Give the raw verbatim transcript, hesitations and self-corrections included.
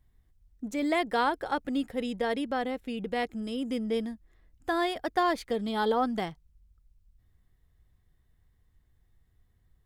जेल्लै गाह्क अपनी खरीदारी बारै फीडबैक नेईं दिंदे न तां एह् हताश करने आह्‌ला होंदा ऐ।